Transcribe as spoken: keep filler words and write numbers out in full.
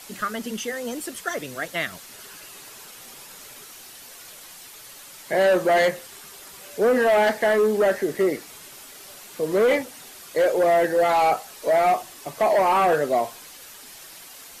commenting, sharing, and subscribing right now. Hey everybody, when's the last time you brushed your teeth? For me, it was, uh, well, a couple of hours ago.